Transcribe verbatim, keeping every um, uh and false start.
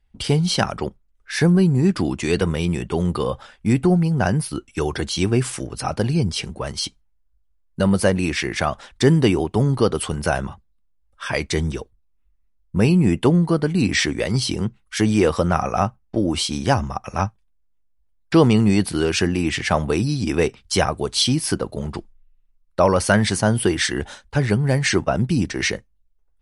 天下中，身为女主角的美女东阁与多名男子有着极为复杂的恋情关系。那么在历史上真的有东阁的存在吗？还真有。美女东阁的历史原型是叶赫那拉·布喜亚马拉。这名女子是历史上唯一一位嫁过七次的公主。到了三十三岁时，她仍然是完璧之身。